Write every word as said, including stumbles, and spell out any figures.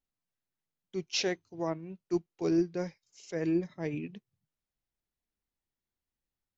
To check one to pull the fell hide.